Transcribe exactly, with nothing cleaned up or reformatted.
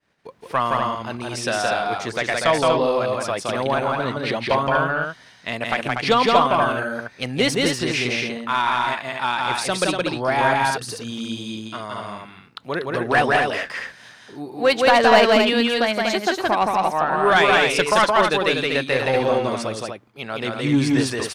from, from Anissa, Anissa, which is like, like I saw Lolo, and it's like, you know what, I'm going to jump on her. And if and I can, if I can jump, jump on her in this, in this position, uh, uh, if somebody, somebody grabs the, um, what, what the relic, relic Which, Which, by the way, when you explain it, it's just a crossbar. Right, right. It's a crossbar that they, that they hold almost like, like, you know, they've used this